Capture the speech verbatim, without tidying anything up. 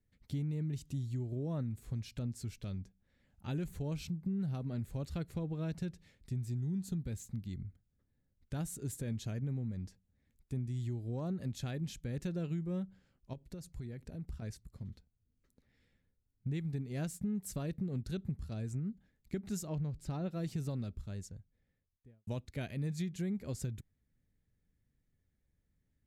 gehen nämlich die Juroren von Stand zu Stand. Alle Forschenden haben einen Vortrag vorbereitet, den sie nun zum Besten geben. Das ist der entscheidende Moment, denn die Juroren entscheiden später darüber, ob das Projekt einen Preis bekommt. Neben den ersten, zweiten und dritten Preisen gibt es auch noch zahlreiche Sonderpreise. Der Wodka Energy Drink aus der